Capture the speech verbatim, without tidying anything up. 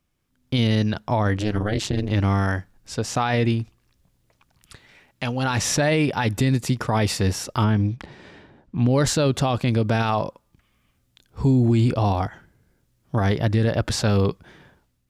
in our generation, in our society. And when I say identity crisis, I'm more so talking about who we are, right? I did an episode